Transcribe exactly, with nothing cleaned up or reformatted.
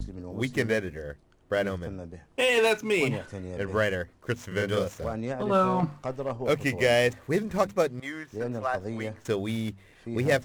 Weekend editor, Brad Oman. Hey, that's me. And writer, Christopher Mendoza. Hello. Okay, guys, we haven't talked about news since last week, so we we have